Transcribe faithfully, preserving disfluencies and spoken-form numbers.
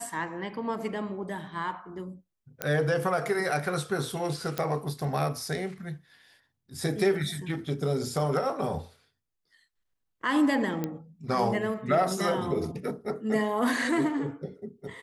engraçado, né? Como a vida muda rápido. É, daí falar aquele, aquelas pessoas que você estava acostumado sempre. Você teve esse Isso. tipo de transição já ou não? Ainda não, ainda Não, não, te- graças a Deus. não, não.